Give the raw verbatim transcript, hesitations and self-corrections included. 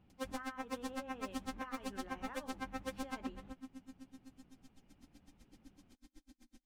ได้ดิได้อยู่แล้วเชื่อดิ